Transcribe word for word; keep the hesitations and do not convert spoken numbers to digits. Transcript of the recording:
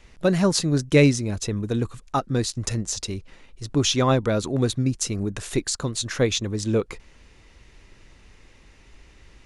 Van Helsing was gazing at him with a look of utmost intensity, his bushy eyebrows almost meeting with the fixed concentration of his look.